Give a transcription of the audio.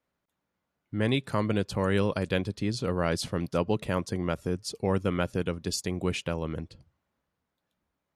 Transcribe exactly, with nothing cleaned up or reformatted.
Many combinatorial identities arise from double counting methods or the method of distinguished element.